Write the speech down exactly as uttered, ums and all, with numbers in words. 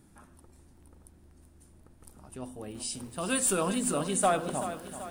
好，就回心。所以水溶性、脂溶性稍微不同。